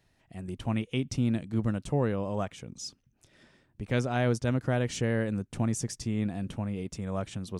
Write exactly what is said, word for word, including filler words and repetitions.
and the twenty eighteen gubernatorial elections. Because Iowa's Democratic share in the twenty sixteen and twenty eighteen elections was